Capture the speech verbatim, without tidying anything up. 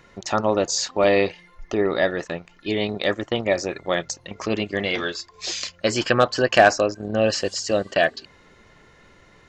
A tunnel its way through everything, eating everything as it went, including your neighbors. As you come up to the castle, notice it's still intact.